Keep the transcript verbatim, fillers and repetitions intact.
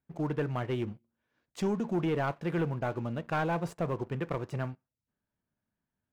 കൂടുതൽ മഴയും ചൂട് കൂടിയ രാത്രികളും ഉണ്ടാകുമെന്ന് കാലാവസ്ഥാ വകുപ്പിന്റെ പ്രവചനം.